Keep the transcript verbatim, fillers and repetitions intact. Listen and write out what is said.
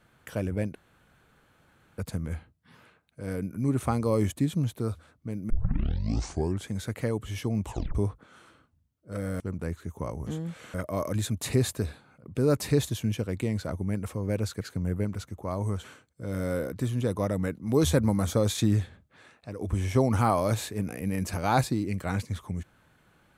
relevant at tage med. Uh, nu er det forankret over Justitsministeriet, men med Folketinget, så kan oppositionen prøve på, uh, hvem der ikke skal kunne afhøres. Mm. Uh, og, og ligesom teste, bedre teste, synes jeg, regeringsargumenter for, hvad der skal, skal med, hvem der skal kunne afhøres. Uh, det synes jeg er godt argument. Modsat må man så også sige, at oppositionen har også en, en interesse i en granskningskommission.